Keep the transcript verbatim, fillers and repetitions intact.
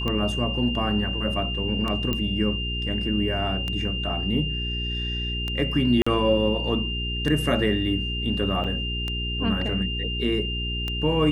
con la sua compagna poi ha fatto un altro figlio che anche lui ha diciotto anni e quindi ho, ho tre fratelli in totale, fondamentalmente. Okay. E poi